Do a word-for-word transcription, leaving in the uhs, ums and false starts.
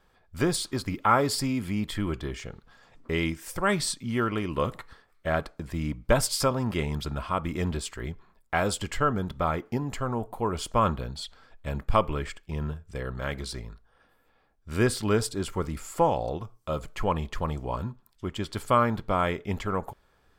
This is the I C V two edition, a thrice-yearly look at the best-selling games in the hobby industry as determined by internal correspondence and published in their magazine. This list is for the fall of twenty twenty-one, which is defined by internal